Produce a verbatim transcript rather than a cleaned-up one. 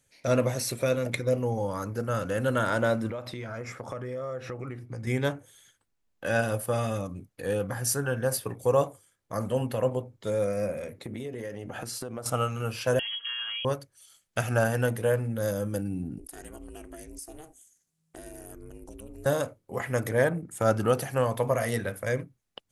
انا بحس فعلا كده انه عندنا، لان انا انا دلوقتي عايش في قرية، شغلي في مدينة. آه ف آه، بحس ان الناس في القرى عندهم ترابط آه كبير. يعني بحس مثلا ان الشارع دوت، احنا هنا جيران آه، من تقريبا من أربعين سنة، آه، من جدودنا واحنا جيران، فدلوقتي احنا نعتبر عيلة، فاهم؟